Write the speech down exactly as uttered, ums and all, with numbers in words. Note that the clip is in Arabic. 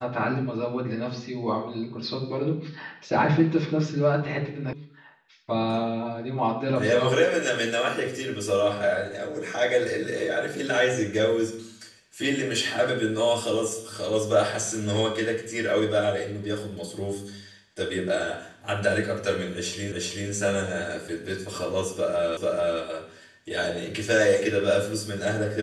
اتعلم وازود لنفسي واعمل كورسات برضو. بس عارف انت في نفس الوقت حته انك، فدي معضله هي بصراحه. مغرية من من نواحي كتير بصراحة. يعني أول حاجة اللي يعني في اللي عايز يتجوز، في اللي مش حابب ان هو خلاص خلاص بقى، حاسس ان هو كده كتير قوي بقى على انه بياخد مصروف. طب يبقى عدى عليك اكتر من عشرين عشرين سنة في البيت، فخلاص بقى بقى يعني كفاية كده بقى فلوس من اهلك